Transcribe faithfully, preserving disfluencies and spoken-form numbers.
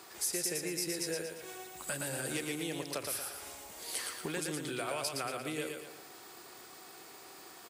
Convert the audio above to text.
السياسة هذه سياسة أنا يمينية متطرفة، ولازم العواصم العربية